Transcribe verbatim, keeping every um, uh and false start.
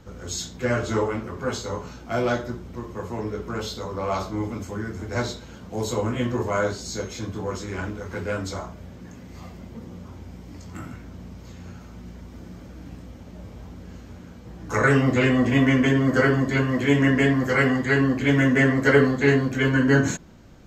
a scherzo and a presto. I like to perform the presto, the last movement for you. It has also an improvised section towards the end, a cadenza. Grim glim glim bim bim grim glim glim bim bim grim glim glim bim grim glim glim bim.